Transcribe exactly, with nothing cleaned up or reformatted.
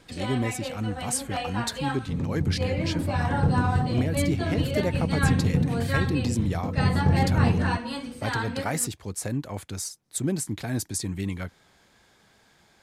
regelmäßig an, was für Antriebe die neu bestellten Schiffe haben. Und mehr als die Hälfte der Kapazität entfällt in diesem Jahr auf Ethanol. Weitere dreißig Prozent auf das zumindest ein kleines bisschen weniger